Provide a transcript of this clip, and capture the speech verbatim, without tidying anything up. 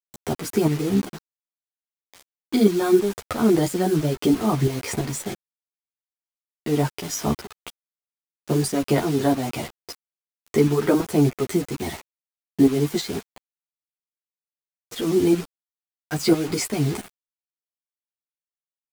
på stengrunden. Ylandet på andra sidan väggen avlägsnade sig. Uraka sa torrt. De söker andra vägar ut. Det borde de ha tänkt på tidigare. Nu är det för sent. Tror ni att Jordi stängde?